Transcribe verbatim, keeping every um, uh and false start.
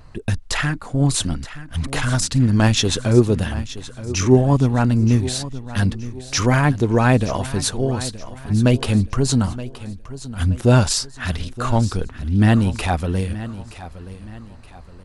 attack horsemen, and casting the meshes over them, draw the running noose, and drag the rider off his horse, and make him prisoner. And thus had he conquered many cavaliers.